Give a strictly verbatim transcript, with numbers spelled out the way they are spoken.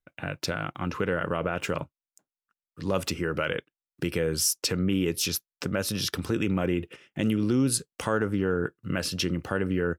at uh, on Twitter at Rob Attrell. Would love to hear about it, because to me, it's just the message is completely muddied, and you lose part of your messaging and part of your